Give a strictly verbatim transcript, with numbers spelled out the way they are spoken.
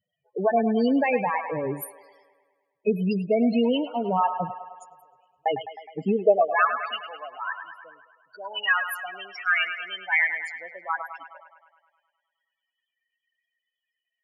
What I mean by that is, if you've been doing a lot of, like, if you've been around people a lot, you've been going out, spending time in environments with a lot of people,